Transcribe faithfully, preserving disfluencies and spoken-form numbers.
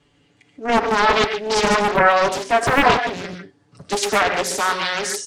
robotic neo world. That's what I can describe this song as.